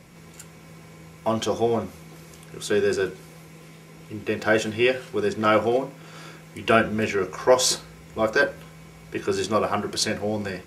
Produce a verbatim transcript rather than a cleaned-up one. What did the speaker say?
onto horn. You'll see there's a indentation here where there's no horn. You don't measure across like that because there's not one hundred percent horn there.